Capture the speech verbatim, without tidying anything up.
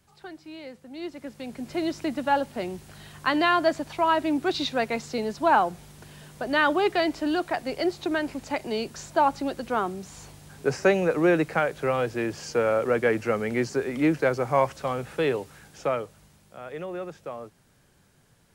twenty years, the music has been continuously developing, and now there's a thriving British reggae scene as well. But now we're going to look at the instrumental techniques, starting with the drums. The thing that really characterises uh, reggae drumming is that it usually has a half-time feel. So, uh, in all the other styles,